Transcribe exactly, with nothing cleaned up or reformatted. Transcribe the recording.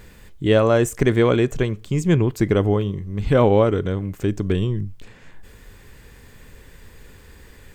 E ela escreveu a letra em quinze minutos e gravou em meia hora, né? Um feito bem...